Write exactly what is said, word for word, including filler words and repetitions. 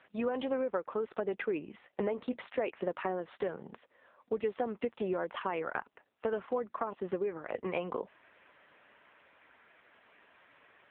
You enter the river close by the trees, and then keep straight for the pile of stones, which is some fifty yards higher up, for the ford crosses the river at an angle.